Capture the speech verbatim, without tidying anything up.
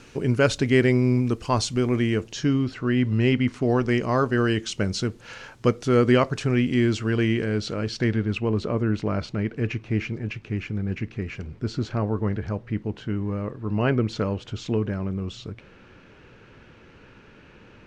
investigating the possibility of two, three, maybe four. They are very expensive, but uh, the opportunity is really, as I stated as well as others last night, education, education, and education. This is how we're going to help people to uh, remind themselves to slow down in those uh,